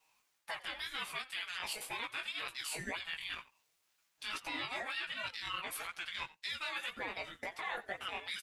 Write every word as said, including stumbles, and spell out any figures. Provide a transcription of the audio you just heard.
También frente a su ferretería y su guardería. Y está en la guardería y en la ferretería. Y debe de cuidar el petróleo porque